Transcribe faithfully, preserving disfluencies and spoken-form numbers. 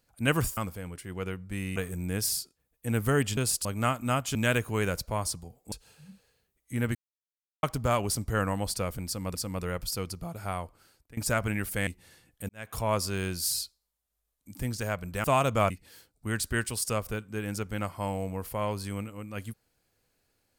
I never found the family tree, whether it be in this, in a very just, like not, not genetic way that's possible. You know, because we talked about with some paranormal stuff and some other, some other episodes about how things happen in your family and that causes things to happen down. Thought about weird spiritual stuff that, that ends up in a home or follows you and, and like you,